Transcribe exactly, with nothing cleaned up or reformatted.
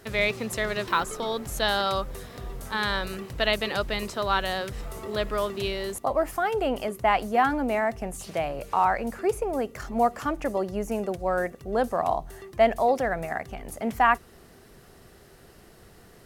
A very conservative household, so, um, but I've been open to a lot of liberal views. What we're finding is that young Americans today are increasingly more comfortable using the word liberal than older Americans. In fact,